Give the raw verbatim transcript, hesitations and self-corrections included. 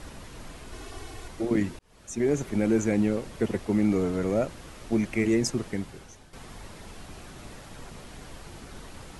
Uy, si vienes a finales de año, te recomiendo de verdad Pulquería Insurgentes.